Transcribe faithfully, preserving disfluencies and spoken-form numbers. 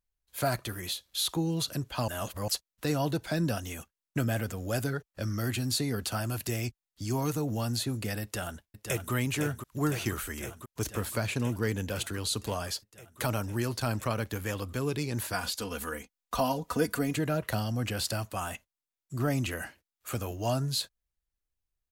Factories, schools, and power outlets, they all depend on you. No matter the weather, emergency, or time of day, you're the ones who get it done. At Grainger, we're here for you with professional-grade industrial supplies. Count on real-time product availability and fast delivery. Call, click Grainger dot com, or just stop by. Grainger, for the ones